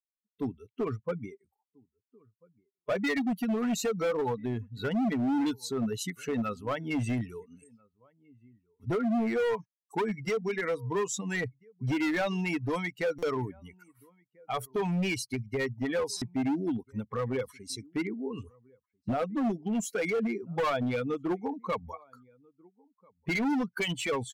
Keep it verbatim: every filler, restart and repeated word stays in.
Оттуда, тоже по берегу. По берегу тянулись огороды, за ними улица, носившая название Зеленой. Вдоль нее кое-где были разбросаны деревянные домики огородников, а в том месте, где отделялся переулок, направлявшийся к перевозу, на одном углу стояли бани, а на другом кабак. Переулок кончался